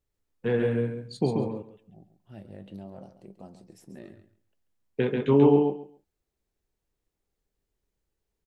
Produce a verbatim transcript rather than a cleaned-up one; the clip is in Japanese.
えー、そう。はい、やりながらっていう感じですね。え、どう、